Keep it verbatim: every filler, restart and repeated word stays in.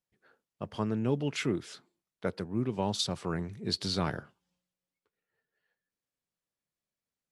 upon the noble truth that the root of all suffering is desire.